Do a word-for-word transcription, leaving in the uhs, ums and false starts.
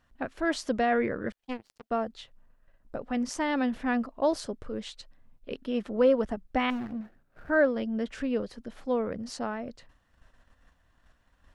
At first the barrier refused to budge, but when Sam and Frank also pushed, it gave way with a bang, hurling the trio to the floor inside.